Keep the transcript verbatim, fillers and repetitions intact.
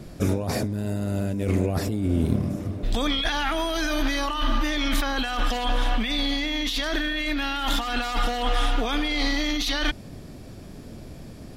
الرحمن الرحيم قل أعوذ برب الفلق من شر ما خلق ومن شر